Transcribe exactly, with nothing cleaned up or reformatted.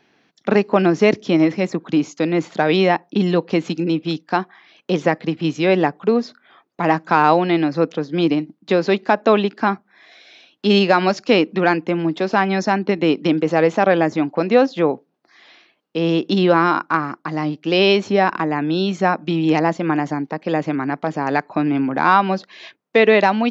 reconocer quién es Jesucristo en nuestra vida y lo que significa el sacrificio de la cruz para cada uno de nosotros. Miren, yo soy católica y digamos que durante muchos años antes de, de empezar esa relación con Dios, yo eh, iba a, a la iglesia, a la misa, vivía la Semana Santa, que la semana pasada la conmemorábamos, pero era muy